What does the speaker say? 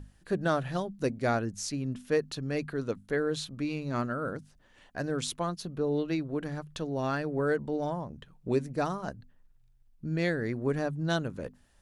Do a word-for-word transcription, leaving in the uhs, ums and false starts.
could not help that God had seen fit to make her the fairest being on earth, and the responsibility would have to lie where it belonged, with God. Mary would have none of it.